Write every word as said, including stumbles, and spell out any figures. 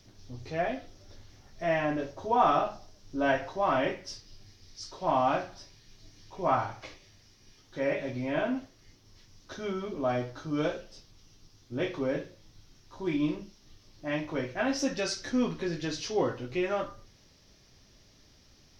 Okay? And qua, like quite, squat, quack. Okay, again. Ku, like quit, liquid, queen, and quick. And I said just ku because it's just short, okay? Not